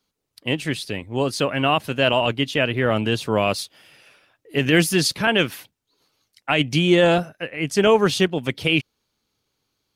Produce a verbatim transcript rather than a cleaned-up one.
Interesting. Well, so, and off of that, I'll, I'll get you out of here on this, Ross. There's this kind of idea, it's an oversimplification